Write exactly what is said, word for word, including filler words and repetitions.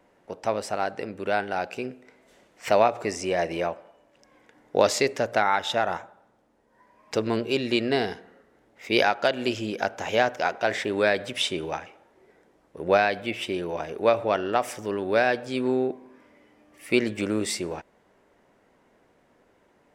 قطب صلاة بران لكن ثوابك زيادة وستة عشرة تمن إلنا في أقله التحيات أقل شيء واجب شيء واي واجب شيء واي وهو اللفظ الواجب في الجلوس واي